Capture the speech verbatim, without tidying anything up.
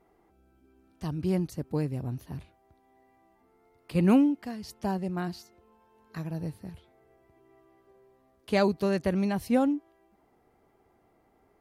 también se puede avanzar. Que nunca está de más agradecer. Que autodeterminación